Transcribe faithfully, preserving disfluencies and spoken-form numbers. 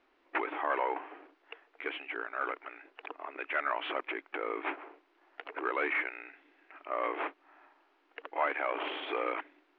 with Harlow, Kissinger, and Ehrlichman on the general subject of the relation of White House uh,